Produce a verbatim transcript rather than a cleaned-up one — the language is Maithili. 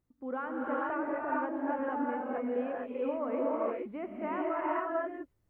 पुरान चट्टान संरचना सब में से एक होइ जे सौ वर्ष